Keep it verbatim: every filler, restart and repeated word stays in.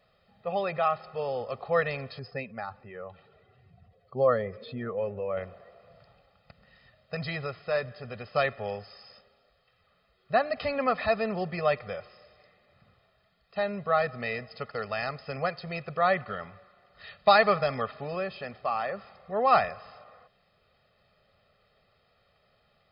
The Holy Gospel according to Saint Matthew. Glory to you, O Lord. Then Jesus said to the disciples, "Then the kingdom of heaven will be like this. Ten bridesmaids took their lamps and went to meet the bridegroom. Five of them were foolish and five were wise.